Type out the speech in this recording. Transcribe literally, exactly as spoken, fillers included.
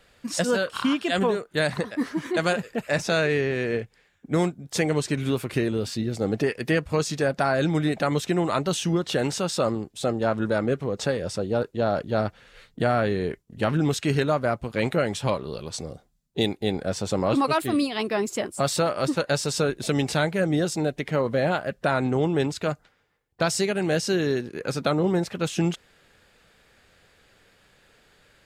sidder altså, og kigge jamen, på. Det, ja, jeg var, altså, øh, nogen tænker måske, det lyder forkælet at sige og sådan noget, men det, det jeg prøver at sige, det er, at der er alle mulige, der er måske nogle andre sure chancer, som, som jeg vil være med på at tage. Altså, jeg, jeg, jeg, jeg, øh, jeg vil måske hellere være på rengøringsholdet eller sådan noget. En, en, altså, som også du må måske... godt få min rengøringstjeneste. Og så, og så, altså, så, så min tanke er mere sådan, at det kan jo være, at der er nogle mennesker, der er sikkert en masse, altså der er nogle mennesker, der synes,